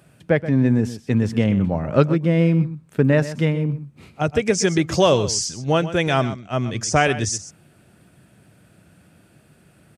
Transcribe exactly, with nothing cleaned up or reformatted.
expecting in this in this game tomorrow? Ugly game, finesse game? I think it's going to be close. One thing I'm I'm excited to see.